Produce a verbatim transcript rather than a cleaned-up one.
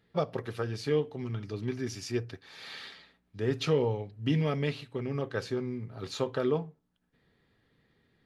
porque falleció como en el dos mil diecisiete. De hecho, vino a México en una ocasión al Zócalo